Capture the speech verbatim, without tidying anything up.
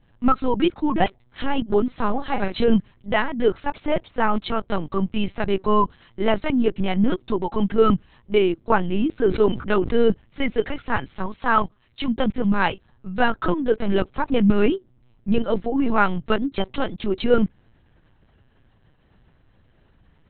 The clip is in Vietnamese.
Mặc dù biết khu đất hai bốn sáu Hai Bà Trưng đã được sắp xếp giao cho Tổng công ty Sabeco là doanh nghiệp nhà nước thuộc Bộ Công Thương để quản lý sử dụng, đầu tư, xây dựng khách sạn sáu sao, trung tâm thương mại và không được thành lập pháp nhân mới, nhưng ông Vũ Huy Hoàng vẫn chấp thuận chủ trương